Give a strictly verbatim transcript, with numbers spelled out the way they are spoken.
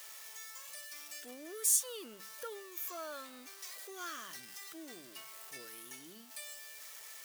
不信东风唤不回。